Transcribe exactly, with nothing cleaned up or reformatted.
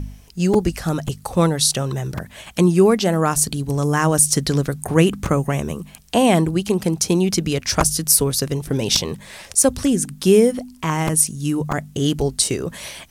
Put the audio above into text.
You will become a Cornerstone member, and your generosity will allow us to deliver great programming, and we can continue to be a trusted source of information. So please give as you are able to.